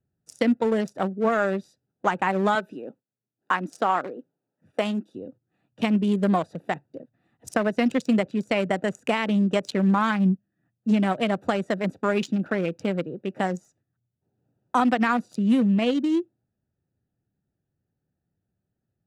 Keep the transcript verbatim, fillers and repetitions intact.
simplest of words like I love you, I'm sorry, thank you, can be the most effective. So it's interesting that you say that the scatting gets your mind, you know, in a place of inspiration and creativity, because unbeknownst to you, maybe